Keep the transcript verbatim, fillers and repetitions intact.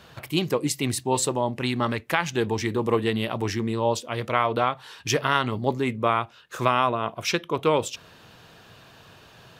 Týmto istým spôsobom prijímame každé Božie dobrodenie a Božiu milosť a je pravda, že áno, modlitba, chvála a všetko to,